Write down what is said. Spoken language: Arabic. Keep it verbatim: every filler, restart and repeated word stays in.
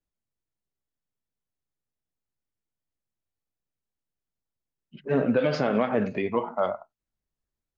ده, ده مثلا واحد بيروح